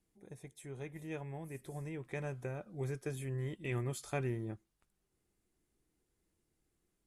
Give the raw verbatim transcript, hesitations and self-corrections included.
Le groupe effectue régulièrement des tournées au Canada, aux États-Unis et en Australie.